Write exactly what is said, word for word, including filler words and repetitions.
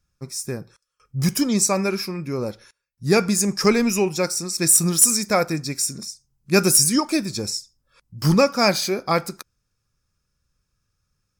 isteyen bütün insanlara şunu diyorlar. Ya bizim kölemiz olacaksınız ve sınırsız itaat edeceksiniz ya da sizi yok edeceğiz. Buna karşı artık